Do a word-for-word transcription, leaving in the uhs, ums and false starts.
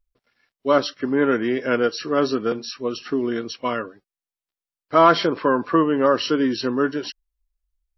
West community and its residents was truly inspiring. Passion for improving our city's emergency